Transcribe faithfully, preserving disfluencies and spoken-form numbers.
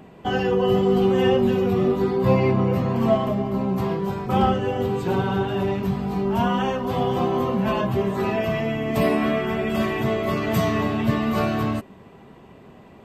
I won't have to leave alone by the time I won't have to say.